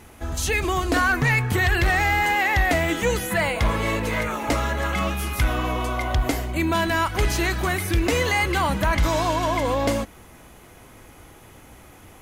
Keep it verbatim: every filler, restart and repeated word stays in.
Shimona rekele, you say. Imana uche kwesu nile no dago.